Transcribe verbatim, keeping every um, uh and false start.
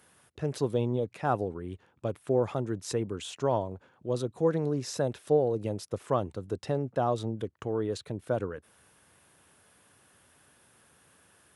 Pennsylvania cavalry, but four hundred sabres strong, was accordingly sent full against the front of the ten thousand victorious Confederates.